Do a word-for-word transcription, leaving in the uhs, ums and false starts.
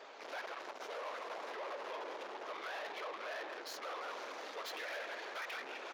Back up. Forward. You're on a blow. The man, your man. Smell him. What's in your head? Back on you.